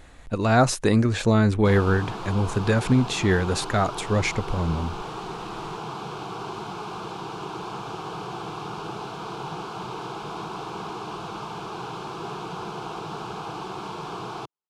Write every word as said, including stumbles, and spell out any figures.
At last the English lines wavered, and with a deafening cheer the Scots rushed upon them.